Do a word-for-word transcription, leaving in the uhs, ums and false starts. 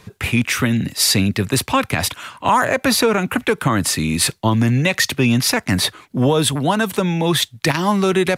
patron saint of this podcast. Our episode on cryptocurrencies on the next billion seconds was one of the most downloaded